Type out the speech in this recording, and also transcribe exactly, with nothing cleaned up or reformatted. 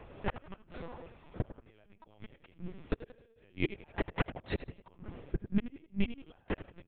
niillä niin omiakin. Niillä